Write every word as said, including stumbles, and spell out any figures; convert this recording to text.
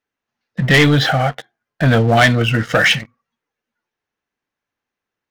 The day was hot, and the wine was refreshing.